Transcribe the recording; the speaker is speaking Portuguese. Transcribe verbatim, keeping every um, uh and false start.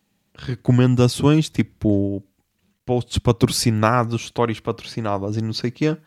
recomendações, tipo posts patrocinados, stories patrocinadas e não sei o quê.